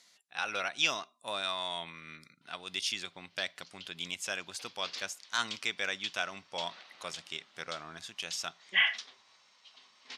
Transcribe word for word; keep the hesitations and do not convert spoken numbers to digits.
Allora, io ho, ho, avevo deciso con Peck appunto di iniziare questo podcast anche per aiutare un po', cosa che per ora non è successa,